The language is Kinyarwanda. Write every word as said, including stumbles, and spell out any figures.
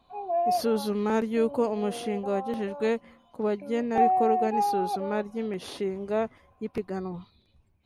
isuzuma ry'uko umushinga wagejejwe ku bagenerwabikorwa n'isuzuma ry'imishinga y'ipiganwa